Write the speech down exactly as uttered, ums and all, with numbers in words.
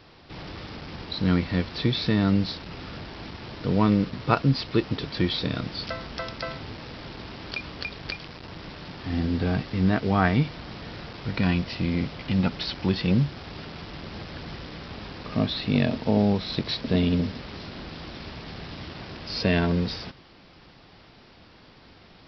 So now we have two sounds, the one button split into two sounds. And uh, in that way we're going to end up splitting across here all sixteen sounds